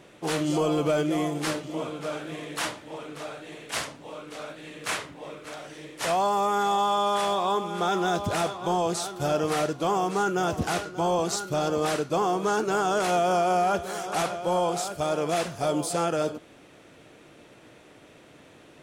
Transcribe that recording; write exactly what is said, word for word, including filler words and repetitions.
أم البنين دامنت عباس پرور، دامنت عباس پرور، دامنت عباس پرور، همسرت